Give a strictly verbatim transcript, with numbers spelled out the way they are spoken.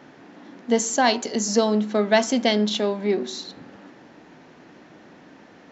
The site is zoned for residential use.